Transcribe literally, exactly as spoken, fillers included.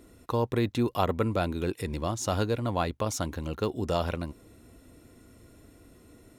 Cooperative urban ബാങ്കുകൾ എന്നിവ സഹകരണ വായ്പാ സംഘങ്ങൾക്ക് ഉദാഹരണങ്ങളാണ്.